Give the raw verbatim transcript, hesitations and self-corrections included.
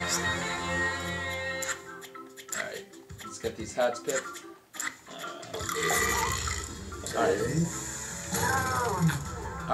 Alright, let's get these hats picked. Uh, Alright.